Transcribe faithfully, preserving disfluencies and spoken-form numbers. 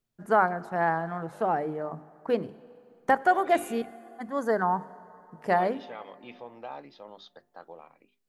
zona, cioè non lo so io. Quindi, tartarughe sì, meduse no, Allora ok? diciamo, i fondali sono spettacolari.